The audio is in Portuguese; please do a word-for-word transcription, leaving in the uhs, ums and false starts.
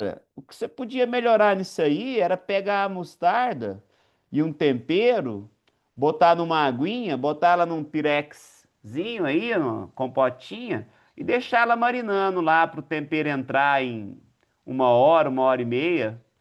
O que você podia melhorar nisso aí era pegar a mostarda e um tempero, botar numa aguinha, botar ela num pirexzinho aí, uma compotinha, e deixar ela marinando lá para o tempero entrar em uma hora, uma hora e meia.